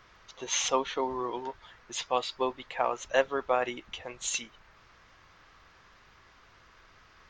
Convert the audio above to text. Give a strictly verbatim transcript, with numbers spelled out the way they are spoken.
This social rule is possible because everybody can see.